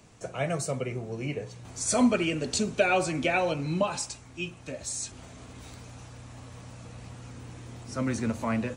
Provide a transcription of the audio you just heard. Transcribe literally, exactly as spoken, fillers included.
I know somebody who will eat it. Somebody in the two thousand gallon must eat this. Somebody's gonna find it.